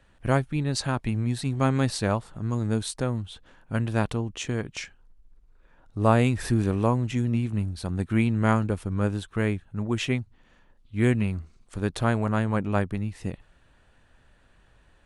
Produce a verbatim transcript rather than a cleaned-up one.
but I've been as happy musing by myself among those stones under that old church, lying through the long June evenings on the green mound of her mother's grave, and wishing, yearning for the time when I might lie beneath it.